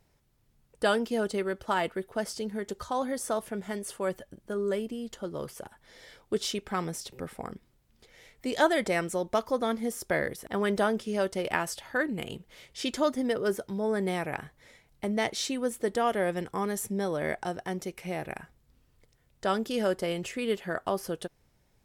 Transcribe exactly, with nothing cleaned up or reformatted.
Don Quixote replied, requesting her to call herself from henceforth the Lady Tolosa, which she promised to perform. The other damsel buckled on his spurs, and when Don Quixote asked her name, she told him it was Molinera, and that she was the daughter of an honest miller of Antequera. Don Quixote entreated her also to